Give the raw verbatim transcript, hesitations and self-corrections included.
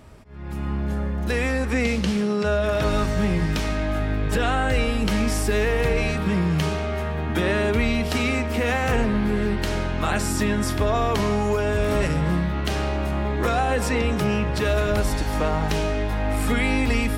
Living, he loved me. Dying, he saved me. Buried, he carried my sins far away. Rising, he justified freely